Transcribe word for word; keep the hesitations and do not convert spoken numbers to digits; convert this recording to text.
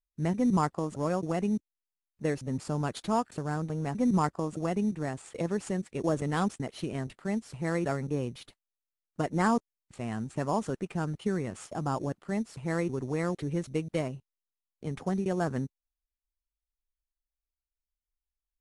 Meghan Markle's royal wedding. There's been so much talk surrounding Meghan Markle's wedding dress ever since it was announced that she and Prince Harry are engaged. But now, fans have also become curious about what Prince Harry would wear to his big day in twenty eleven.